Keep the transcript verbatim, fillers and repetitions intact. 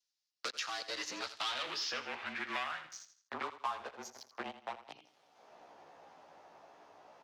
But try editing a file with several hundred lines, and you'll find that this is pretty funky.